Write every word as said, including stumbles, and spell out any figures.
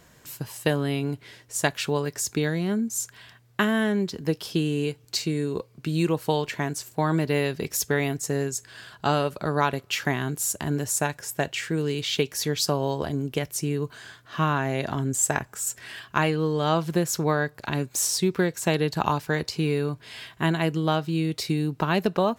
fulfilling sexual experience and the key to beautiful, transformative experiences of erotic trance and the sex that truly shakes your soul and gets you high on sex. I love this work. I'm super excited to offer it to you, and I'd love you to buy the book